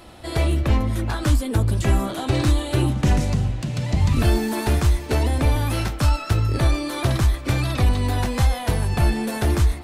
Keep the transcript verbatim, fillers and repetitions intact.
I'm losing all control of me.